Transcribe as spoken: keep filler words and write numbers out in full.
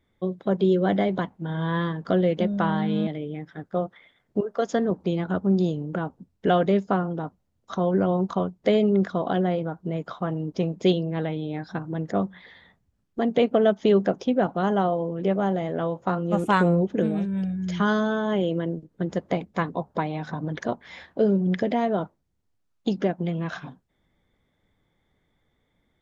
พอดีว่าได้บัตรมาก็เลยอืได้ไปอะไรมอย่างเงี้ยค่ะก็อุ๊ยก็สนุกดีนะคะคุณหญิงแบบเราได้ฟังแบบเขาร้องเขาเต้นเขาอะไรแบบในคอนจริงๆอะไรอย่างเงี้ยค่ะมันก็มันเป็นคนละฟิลกับที่แบบว่าเราเรียกว่าอะไรเราฟัง มาฟัง YouTube หรือือว่าใช่มมันมันจะแตกต่างออกไปอะค่ะมันก็เออมันก็ได้แบบอีกแบบหนึ่งอะค่ะ